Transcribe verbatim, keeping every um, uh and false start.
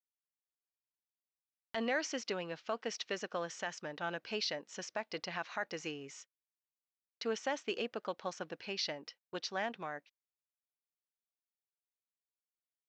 A nurse is doing a focused physical assessment on a patient suspected to have heart disease. To assess the apical pulse of the patient, which landmark?